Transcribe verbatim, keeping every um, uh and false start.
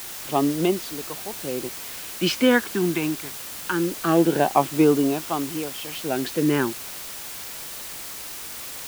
van menselijke godheden, die sterk doen denken aan oudere afbeeldingen van heersers langs de Nijl.